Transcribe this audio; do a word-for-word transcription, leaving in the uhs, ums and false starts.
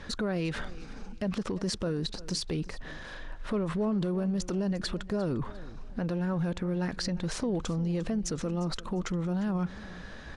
was grave, and little disposed to speak, full of wonder when Mister Lennox would go, and allow her to relax into thought on the events of the last quarter of an hour.